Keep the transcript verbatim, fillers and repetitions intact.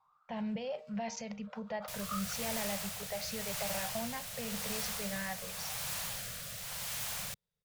També va ser diputat provincial a la Diputació de Tarragona per tres vegades.